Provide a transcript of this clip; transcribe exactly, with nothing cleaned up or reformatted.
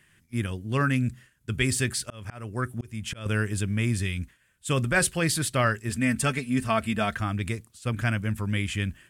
you know, learning the basics of how to work with each other is amazing. So the best place to start is Nantucket Youth Hockey dot com to get some kind of information.